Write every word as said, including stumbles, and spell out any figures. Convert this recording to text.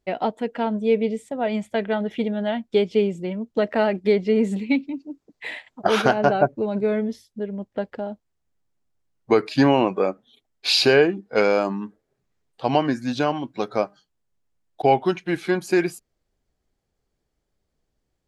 E, Atakan diye birisi var Instagram'da film öneren. Gece izleyin. Mutlaka gece izleyin. O geldi aklıma. Görmüşsündür mutlaka. Bakayım ona da. Şey, em, tamam izleyeceğim mutlaka. Korkunç bir film serisi